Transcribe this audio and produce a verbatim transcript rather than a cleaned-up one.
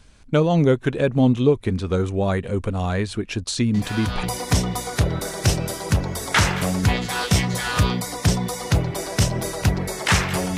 No longer could Edmond look into those wide open eyes which had seemed to be